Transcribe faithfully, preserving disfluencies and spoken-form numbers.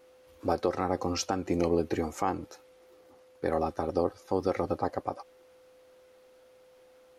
Va tornar a Constantinoble triomfant, però a la tardor fou derrotat a Capadòcia.